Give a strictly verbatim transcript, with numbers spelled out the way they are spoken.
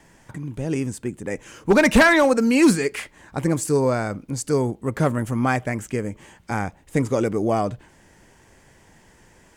I can barely even speak today. We're going to carry on with the music. I think I'm still uh, I'm still recovering from my Thanksgiving. Uh, things got a little bit wild.